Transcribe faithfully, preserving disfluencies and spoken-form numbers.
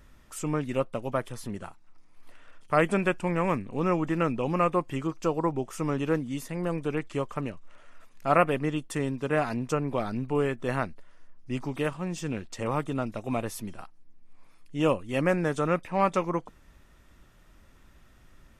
목숨을 잃었다고 밝혔습니다. 바이든 대통령은 오늘 우리는 너무나도 비극적으로 목숨을 잃은 이 생명들을 기억하며 아랍에미리트인들의 안전과 안보에 대한 미국의 헌신을 재확인한다고 말했습니다. 이어 예멘 내전을 평화적으로